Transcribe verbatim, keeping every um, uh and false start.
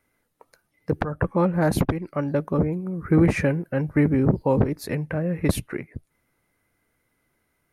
The protocol has been undergoing revision and review over its entire history.